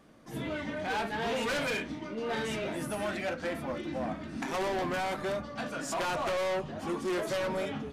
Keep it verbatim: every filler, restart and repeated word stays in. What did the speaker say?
Blue Ribbon is the ones you gotta pay for at the bar. Hello, America. Scott Thoe, Nuclear Family.